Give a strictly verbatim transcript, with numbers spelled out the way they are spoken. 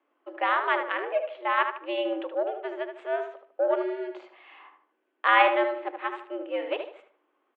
sogar mal angeklagt wegen Drogenbesitzes und einem verpassten Gerichtstermin